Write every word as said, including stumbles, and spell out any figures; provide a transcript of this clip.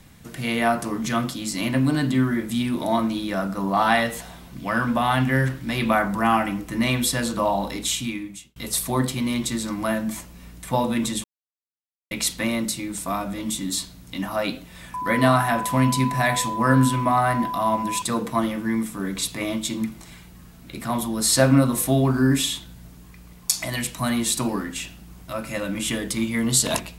Hey Outdoor Junkies, and I'm going to do a review on the uh, Goliath worm binder made by Browning. The name says it all. It's huge. It's fourteen inches in length, twelve inches, expand to five inches in height. Right now I have twenty-two packs of worms in mine. Um, there's still plenty of room for expansion. It comes with seven of the folders, and there's plenty of storage. Okay, let me show it to you here in a sec.